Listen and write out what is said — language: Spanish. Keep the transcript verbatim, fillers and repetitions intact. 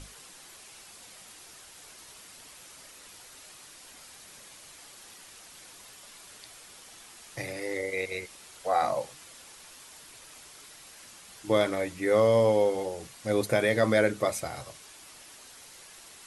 Eh, wow. Bueno, yo me gustaría cambiar el pasado.